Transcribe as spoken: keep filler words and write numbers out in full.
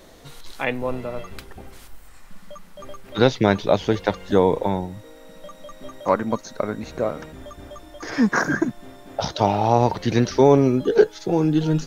Ein Wonder. Das meinte, achso, ich dachte, jo, oh. Aber die Mods sind alle nicht da. Ach doch, die sind schon, die sind schon, die sind